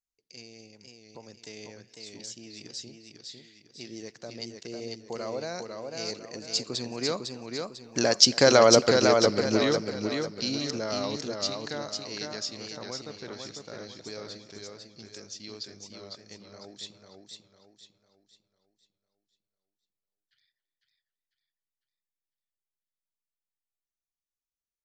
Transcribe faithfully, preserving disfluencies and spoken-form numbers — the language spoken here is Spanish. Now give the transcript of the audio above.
eh, eh, comete, comete suicidio, suicidio, ¿sí? Y directamente, y directamente por ahora, por ahora el, el, el chico se murió, chico se murió, la chica la bala perdida también murió, y la otra chica, ella sí no está muerta, pero sí está en cuidados intensivos en una U C I.